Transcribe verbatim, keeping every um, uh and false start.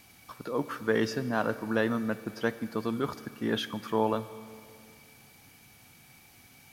Er wordt ook verwezen naar de problemen met betrekking tot de luchtverkeerscontrole.